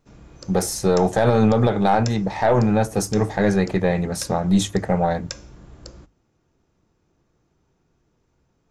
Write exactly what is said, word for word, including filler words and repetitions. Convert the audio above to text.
بس وفعلا المبلغ اللي عندي بحاول ان انا استثمره في حاجه زي كده يعني، بس ما عنديش فكره معينه.